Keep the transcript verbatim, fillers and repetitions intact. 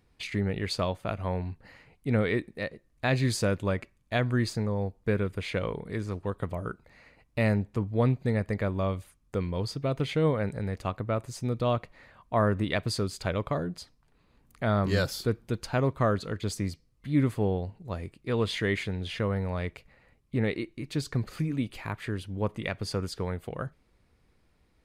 stream it yourself at home. You know, it, as you said, like every single bit of the show is a work of art. And the one thing I think I love the most about the show, and, and they talk about this in the doc, are the episode's title cards. Um, yes. The, the title cards are just these beautiful like illustrations showing like, you know, it, it just completely captures what the episode is going for.